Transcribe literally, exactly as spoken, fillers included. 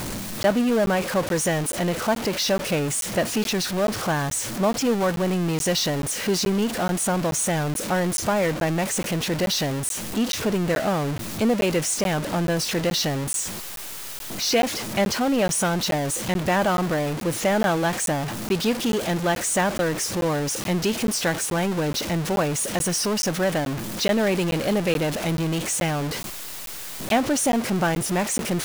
W M I co-presents an eclectic showcase that features world-class, multi-award-winning musicians whose unique ensemble sounds are inspired by Mexican traditions, each putting their own, innovative stamp on those traditions. Shift, Antonio Sanchez and Bad Hombre with Fana Alexa, Biguki and Lex Sadler explores and deconstructs language and voice as a source of rhythm, generating an innovative and unique sound. Ampersand combines Mexican